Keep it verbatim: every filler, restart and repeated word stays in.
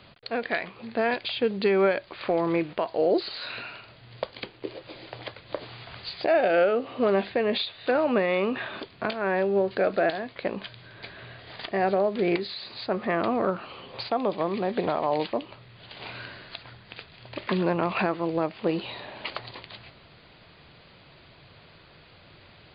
Okay, that should do it for me buttholes. So, when I finish filming, I will go back and add all these somehow, or some of them, maybe not all of them. And then I'll have a lovely